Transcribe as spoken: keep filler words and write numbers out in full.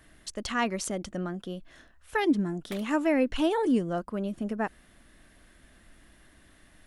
The tiger said to the monkey, "Friend monkey, how very pale you look when you think about